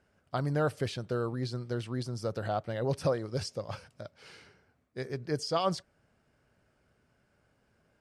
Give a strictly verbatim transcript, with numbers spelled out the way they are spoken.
I mean, they're efficient. There are reason. There's reasons that they're happening. I will tell you this though. It, it, it sounds